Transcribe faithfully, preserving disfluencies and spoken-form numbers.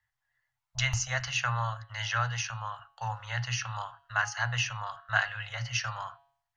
جنسیت شما، نژاد شما، قومیت شما، مذهب شما، معلولیت شما